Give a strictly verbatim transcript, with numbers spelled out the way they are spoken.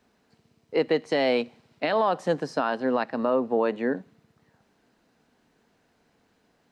If it's a analog synthesizer like a Moog Voyager,